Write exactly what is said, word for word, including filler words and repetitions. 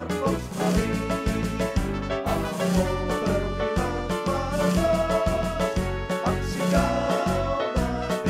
Ang sigaw na